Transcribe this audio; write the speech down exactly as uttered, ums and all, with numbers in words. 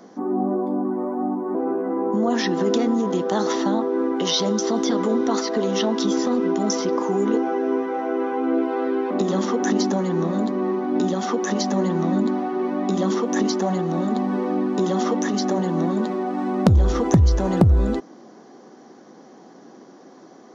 Moi je veux gagner des parfums, j'aime sentir bon parce que les gens qui sentent bon c'est cool. Il en faut plus dans le monde, il en faut plus dans le monde, il en faut plus dans le monde, il en faut plus dans le monde, il en faut plus dans le monde.